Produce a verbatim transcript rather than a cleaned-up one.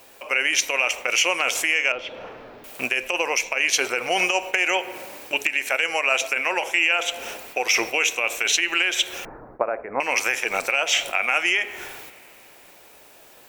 previsto las personas ciegas de todos los países del mundo, pero utilizaremos las tecnologías, por supuesto accesibles, para que no nos dejen atrás a nadie.